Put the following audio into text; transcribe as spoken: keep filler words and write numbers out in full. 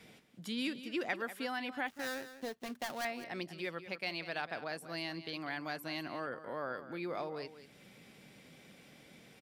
Do you did you ever feel any pressure to think that way? I mean, did you ever pick any of it up at Wesleyan, being around Wesleyan, or or were you always